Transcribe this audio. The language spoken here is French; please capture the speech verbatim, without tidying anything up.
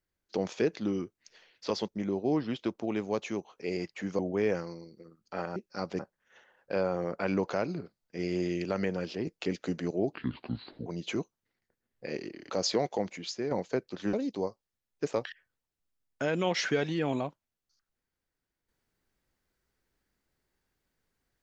En fait, le soixante mille euros juste pour les voitures. Et tu vas louer un, un- avec euh, un local et l'aménager, quelques bureaux, quelques fournitures. Et location, comme tu sais, en fait, je parie, toi. C'est ça. Euh, non, je suis à Lyon là.